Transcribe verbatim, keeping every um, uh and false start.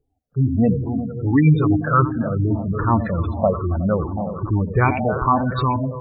These minutes, Marines are constantly making contact despite their notes. Through adaptable problem solving,